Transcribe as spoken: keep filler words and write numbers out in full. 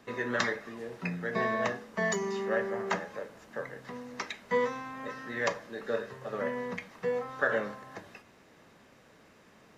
A good memory for you. Right behind your head. It's right behind your head. That's perfect. Okay, leave your head. Go the other way. Perfect.